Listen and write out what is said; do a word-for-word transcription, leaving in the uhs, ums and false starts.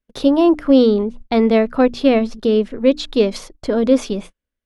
King and queen and their courtiers gave rich gifts to Odysseus.